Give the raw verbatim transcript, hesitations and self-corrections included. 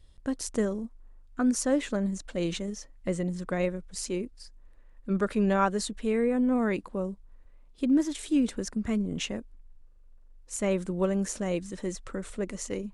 But still, unsocial in his pleasures, as in his graver pursuits, and brooking neither superior nor equal, he admitted few to his companionship, save the willing slaves of his profligacy.